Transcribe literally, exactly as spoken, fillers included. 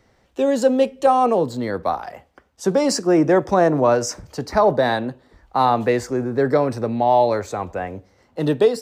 There is a McDonald's nearby. So basically, their plan was to tell Ben, um, basically, that they're going to the mall or something, and to basically